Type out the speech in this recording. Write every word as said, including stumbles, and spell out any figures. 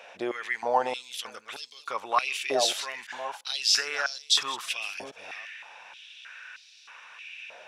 do every morning from the Playbook of Life is from Isaiah two five.